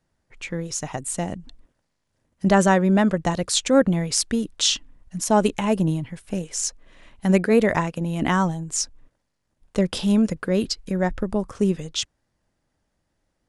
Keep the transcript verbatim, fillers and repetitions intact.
Teresa had said. And as I remembered that extraordinary speech, and saw the agony in her face, and the greater agony in Alan's, there came the great irreparable cleavage